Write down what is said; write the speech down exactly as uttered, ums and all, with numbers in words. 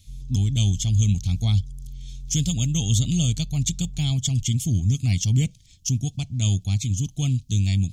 đối đầu trong hơn một tháng qua. Truyền thông Ấn Độ dẫn lời các quan chức cấp cao trong chính phủ nước này cho biết Trung Quốc bắt đầu quá trình rút quân từ ngày